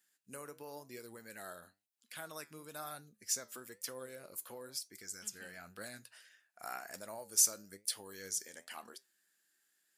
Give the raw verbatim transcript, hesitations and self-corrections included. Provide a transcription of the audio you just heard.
notable. The other women are kind of like moving on, except for Victoria, of course, because that's mm-hmm. very on brand. Uh, and then all of a sudden, Victoria's in a conversation